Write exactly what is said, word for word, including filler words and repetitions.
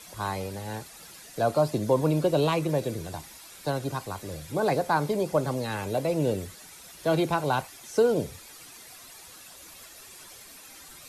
ไทยนะฮะแล้วก็สินบนพวกนี้ก็จะไล่ขึ้นไปจนถึงระดับเจ้าหน้าที่ภาครัฐเลยเมื่อไหร่ก็ตามที่มีคนทำงานแล้วได้เงินเจ้าหน้าที่ภาครัฐซึ่ง